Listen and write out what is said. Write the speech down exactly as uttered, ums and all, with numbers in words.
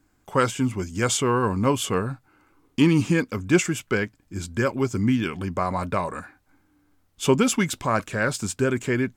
questions with yes, sir, or no, sir. Any hint of disrespect is dealt with immediately by my daughter. So this week's podcast is dedicated